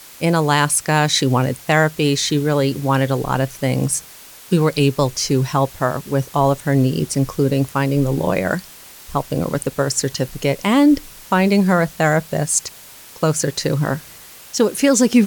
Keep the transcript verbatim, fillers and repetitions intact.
in Alaska. She wanted therapy. She really wanted a lot of things. We were able to help her with all of her needs, including finding the lawyer, helping her with the birth certificate, and finding her a therapist closer to her. So it feels like you